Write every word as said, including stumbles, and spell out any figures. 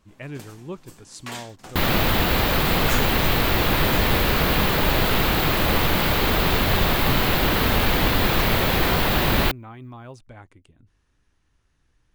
The editor looked at the small nine miles back again.